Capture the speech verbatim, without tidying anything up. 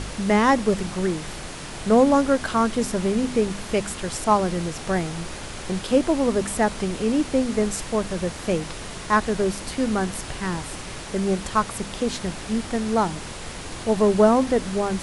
Mad with grief, no longer conscious of anything fixed or solid in his brain, incapable of accepting anything thenceforth of the fate after those two months passed in the intoxication of youth and love, overwhelmed at once